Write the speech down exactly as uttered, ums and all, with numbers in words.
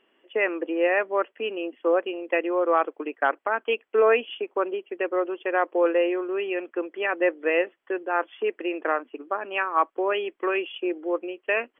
decembrie vor fi ninsori în interiorul arcului carpatic, ploi și condiții de producere a poleiului în Câmpia de Vest, dar și prin Transilvania, apoi ploi și burnițe